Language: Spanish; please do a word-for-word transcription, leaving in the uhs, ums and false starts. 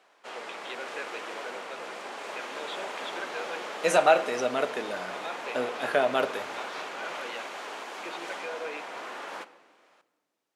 porque quiero hacer de que Moreno Plano es hermoso, que se hubiera quedado ahí. Es a Marte, es a Marte la... A Marte. A, ajá, a Marte.